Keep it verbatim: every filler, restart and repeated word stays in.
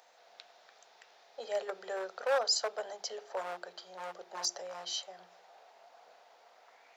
я люблю игру особо на телефоне какие нибудь настоящие